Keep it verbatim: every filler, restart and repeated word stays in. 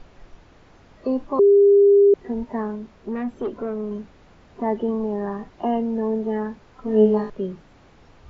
Epok kentang, nasi goreng, daging merah, and Nyonya Kueh lapis.